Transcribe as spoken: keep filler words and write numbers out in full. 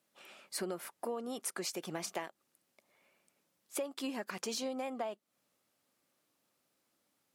その復興に尽くしてきました。せんきゅうひゃくはちじゅうねんだい